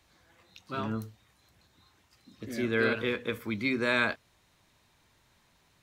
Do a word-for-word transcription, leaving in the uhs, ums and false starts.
Well, you know? It's yeah, either if, if we do that,